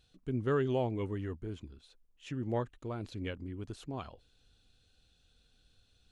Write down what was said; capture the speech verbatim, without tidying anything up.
"Been very long over your business," she remarked, glancing at me with a smile.